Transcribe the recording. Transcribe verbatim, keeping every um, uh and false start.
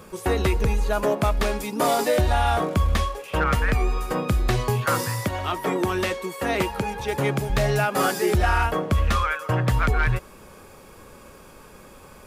C'est l'église, jamais pas pour me demander là. Jamais, jamais. Environ les tout fait écrit, checker pour belle la Mandela.